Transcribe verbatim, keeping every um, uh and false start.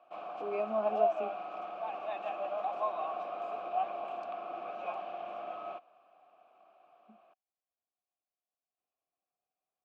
Subíamos algo así.